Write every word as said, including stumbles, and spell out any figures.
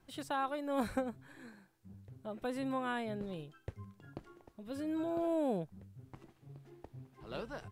siya sa akin, no? Kampasin mo nga yan, mate. Kampasin mo! Hello there.